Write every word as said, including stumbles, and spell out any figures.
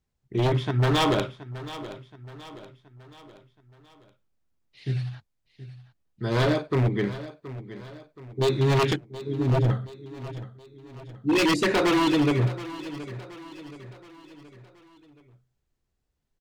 İyiyim, senden ne haber? Senden ne haber? Senden ne haber? Senden ne haber? Senden ne haber? Neler yaptın bugün? Neler yaptın bugün? Neler yaptın bugün? Ne, yine geçe, ne, yine geçe, yine geçe kadar uyudun değil mi?